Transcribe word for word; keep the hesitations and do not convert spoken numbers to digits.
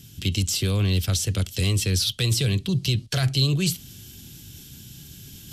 ripetizioni, le false partenze, le sospensioni, tutti tratti linguistici